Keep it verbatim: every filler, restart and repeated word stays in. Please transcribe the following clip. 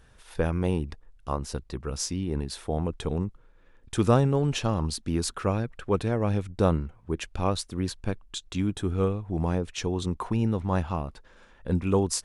"Fair maid," answered De Bracy in his former tone, "to thine own charms be ascribed whate'er I have done which passed the respect due to her whom I have chosen queen of my heart, and loadst